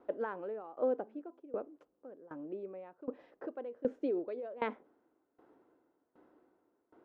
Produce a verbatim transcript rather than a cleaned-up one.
เปิดหลังเลยเหรอเออแต่พี่ก็คิดว่าเปิดหลังดีไหมอะคือคือประเด็นคือสิวก็เยอะไง